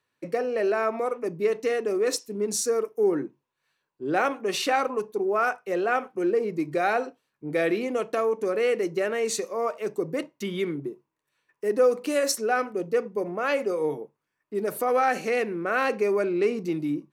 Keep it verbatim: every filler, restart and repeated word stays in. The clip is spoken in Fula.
galle laamorɗo biyeteeɗo Westminster Hall. Lamɗo Charles trois e lamɗo leydi Gal ngarino tawtoreede janayse o e ko betti yimɓe. E dow kees lamɗo debbo mayɗo o ina fawa heen maagewal leydi ndi